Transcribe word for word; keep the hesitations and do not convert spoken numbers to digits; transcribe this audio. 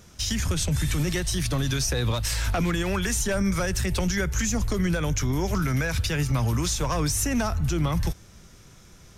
Les chiffres sont plutôt négatifs dans les Deux-Sèvres. À Mauléon, l'Essiam va être étendu à plusieurs communes alentours. Le maire Pierre-Yves Marollo sera au Sénat demain pour